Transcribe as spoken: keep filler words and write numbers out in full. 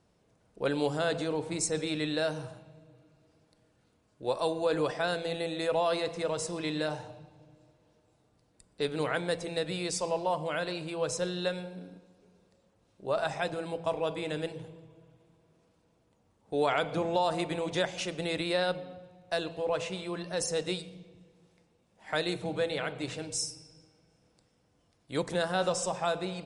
والمهاجر في سبيل الله وأول حامل لراية رسول الله ابن عمة النبي صلى الله عليه وسلم وأحد المقربين منه هو عبد الله بن جحش بن رياب القرشي الأسدي حليف بني عبد شمس. يكنى هذا الصحابي